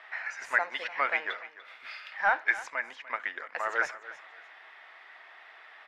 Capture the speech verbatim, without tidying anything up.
Es ist mal nicht Maria. Huh? Es ist mal nicht Maria. Mal weiß,